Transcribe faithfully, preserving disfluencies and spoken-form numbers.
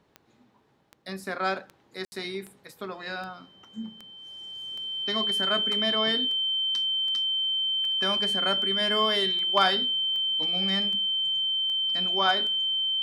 en cerrar ese if. Esto lo voy a... Tengo que cerrar primero el... Tengo que cerrar primero el while con un end, end while.